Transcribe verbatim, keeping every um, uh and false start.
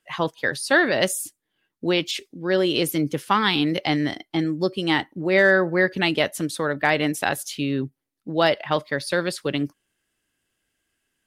healthcare service, which really isn't defined, and and looking at where where can I get some sort of guidance as to what healthcare service would include.